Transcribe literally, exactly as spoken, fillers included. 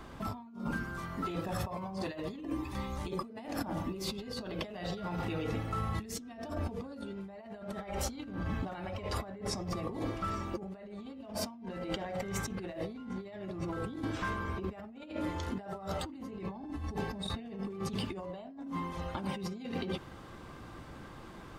les performances de la ville et connaître les sujets sur lesquels agir en priorité. Le simulateur propose une balade interactive dans la maquette trois D de Santiago pour balayer l'ensemble des caractéristiques de la ville d'hier et d'aujourd'hui et permet d'avoir tous les éléments pour construire une politique urbaine, inclusive et